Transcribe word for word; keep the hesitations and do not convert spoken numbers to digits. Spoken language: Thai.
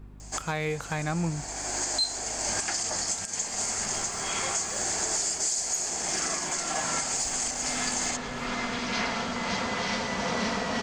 ใครใครนะมึง